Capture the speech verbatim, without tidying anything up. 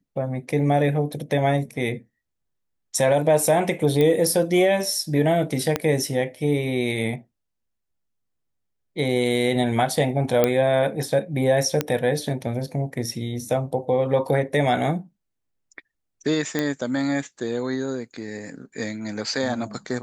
Para mí que el mar es otro tema del que se habla bastante. Inclusive esos días vi una noticia que decía que eh, en el mar se ha encontrado vida, extra- vida extraterrestre, entonces como que sí está un poco loco ese tema, ¿no? Sí, sí, también este, he oído de que en el océano, pues que es